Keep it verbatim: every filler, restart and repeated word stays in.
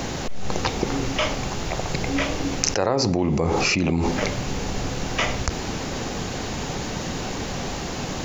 Тарас Бульба фильм.